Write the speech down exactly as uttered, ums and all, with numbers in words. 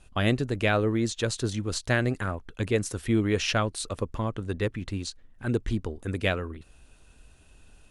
I entered the galleries just as you were standing out against the furious shouts of a part of the deputies and the people in the gallery.